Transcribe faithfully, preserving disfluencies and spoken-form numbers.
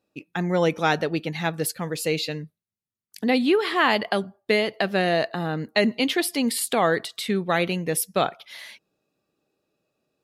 I'm really glad that we can have this conversation. Now, you had a bit of a um, an interesting start to writing this book.